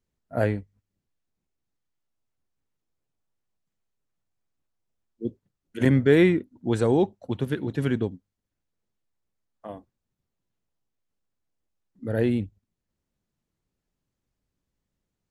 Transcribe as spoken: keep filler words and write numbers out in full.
ايوه. جليم باي وزاووك وتوفي وتيفلي دوم. اه. ملايين.